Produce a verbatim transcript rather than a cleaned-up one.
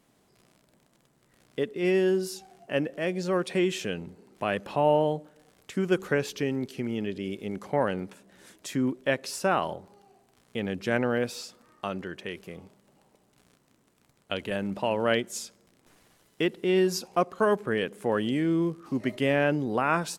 It is an exhortation by Paul to the Christian community in Corinth to excel in a generous undertaking. Again, Paul writes, "It is appropriate for you who began last